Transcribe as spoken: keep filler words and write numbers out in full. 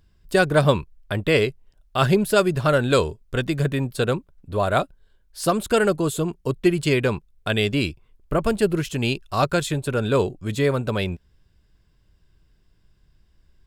సత్యాగ్రహం అంటే అహింసా విధానంలో ప్రతిఘటించడం ద్వారా సంస్కరణ కోసం ఒత్తిడి చేయడం అనేది ప్రపంచ దృష్టిని ఆకర్షించడంలో విజయవంతమైంది.